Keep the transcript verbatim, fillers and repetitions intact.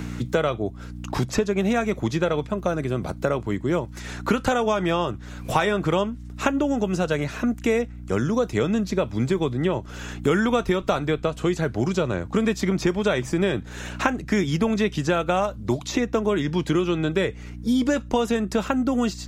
있다라고 구체적인 해악의 고지다라고 평가하는 게 저는 맞다라고 보이고요. 그렇다라고 하면 과연 그럼 한동훈 검사장이 함께 연루가 되었는지가 문제거든요. 연루가 되었다 안 되었다 저희 잘 모르잖아요. 그런데 지금 제보자 X는 한 그 이동재 기자가 녹취했던 걸 일부 들어줬는데 이백 퍼센트 한동훈